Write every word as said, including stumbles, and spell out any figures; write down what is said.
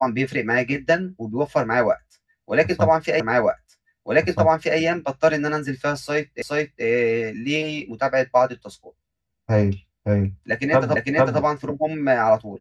طبعًا بيفرق معايا جدًا وبيوفّر معايا وقت، ولكن طبعًا في أي معايا وقت، ولكن صح. طبعًا في أيام باضطر إن أنا أنزل فيها الsite الsite آآ لمتابعة بعض التاسكات. هايل، هايل. لكن أنت طب لكن أنت طب طبعًا from home على طول.